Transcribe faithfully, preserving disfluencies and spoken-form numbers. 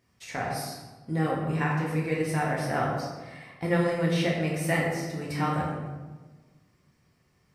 Trust. No, we have to figure this out ourselves. And only when shit makes sense do we tell them.